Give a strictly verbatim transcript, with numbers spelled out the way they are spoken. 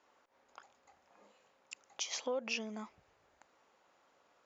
число джина